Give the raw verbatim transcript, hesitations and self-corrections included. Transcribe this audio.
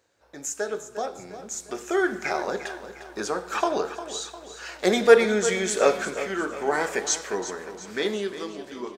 Instead of buttons, the third palette is our colors. Anybody who's used a computer graphics program, many of them will do a